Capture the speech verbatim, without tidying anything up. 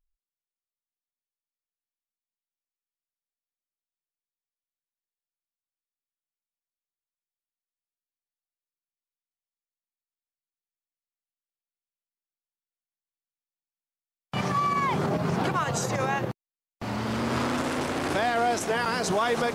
Stuart. Fairhurst now has Wayne